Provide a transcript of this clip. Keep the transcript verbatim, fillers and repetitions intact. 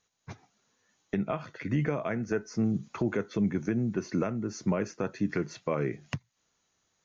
In acht Ligaeinsätzen trug er zum Gewinn des Landesmeistertitels bei.